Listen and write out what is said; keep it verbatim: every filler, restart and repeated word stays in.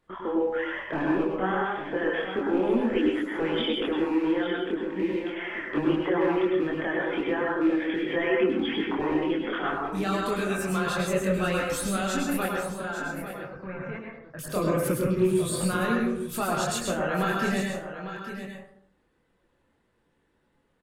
Par nos passes segundos e depois aquele momento de literalmente matar a cigarro no cinzeiro e ficou ali enterrado. E a autora das imagens é também a personagem que vai decorar a sequência. A fotógrafa produz o cenário, faz disparar a máquina.